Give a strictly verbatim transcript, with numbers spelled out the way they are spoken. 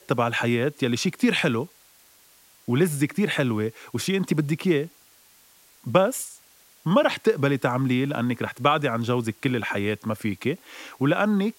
تبع الحياة يلي شي كتير حلو ولذة كتير حلوة وشي انت بدك اياه، بس ما رح تقبلي تعمليه لأنك رح تبعدي عن جوزك كل الحياة ما فيكي، ولأنك